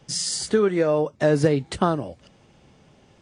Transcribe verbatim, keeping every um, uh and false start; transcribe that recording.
studio as a tunnel.